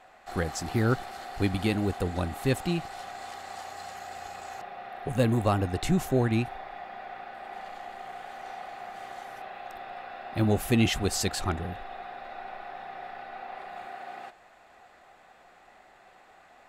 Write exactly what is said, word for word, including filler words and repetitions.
grids. And here we begin with the one fifty. We'll then move on to the two forty. And we'll finish with six hundred.